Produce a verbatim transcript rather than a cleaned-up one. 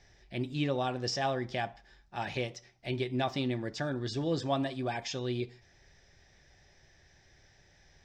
and eat a lot of the salary cap uh, hit and get nothing in return. Rasul is one that you actually